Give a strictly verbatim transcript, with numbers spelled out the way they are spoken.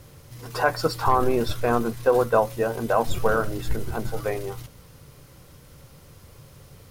The Texas Tommy is found in Philadelphia and elsewhere in eastern Pennsylvania.